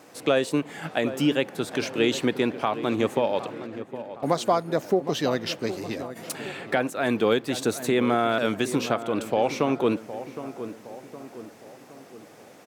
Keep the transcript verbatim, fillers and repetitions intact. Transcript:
ein direktes Gespräch mit den Partnern hier vor Ort. Und was war denn der Fokus Ihrer Gespräche hier? Ganz eindeutig das Thema Wissenschaft und Forschung und